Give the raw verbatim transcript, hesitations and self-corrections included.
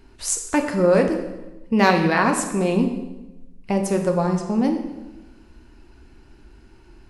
"I could, now you ask me," answered the wise woman.